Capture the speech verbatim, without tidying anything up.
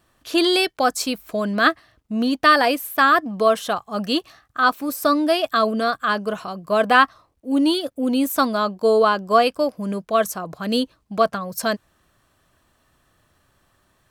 खिलले पछि फोनमा मितालाई सात वर्षअघि आफूसँगै आउन आग्रह गर्दा उनी उनीसँग गोवा गएको हुनुपर्छ भनी बताउँछन्।